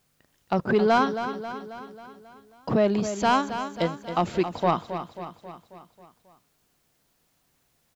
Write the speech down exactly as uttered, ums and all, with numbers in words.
Aqeelah, Qalisha, and Afiqah.